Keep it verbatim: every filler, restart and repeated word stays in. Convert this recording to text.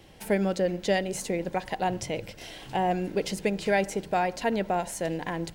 Afro-Modern Journeys Through the Black Atlantic, um, which has been curated by Tanya Barson and